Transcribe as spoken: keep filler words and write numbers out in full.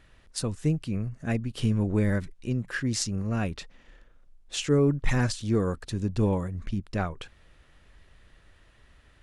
So thinking, I became aware of increasing light, strode past Yorick to the door and peeped out.